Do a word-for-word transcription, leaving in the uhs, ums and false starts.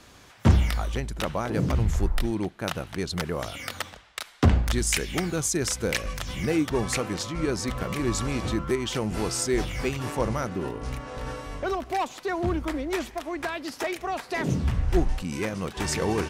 A gente trabalha para um futuro cada vez melhor. De segunda a sexta, Ney Gonçalves Dias e Camila Smith deixam você bem informado. Eu não posso ter um único ministro para cuidar de cem processos. O que é notícia hoje?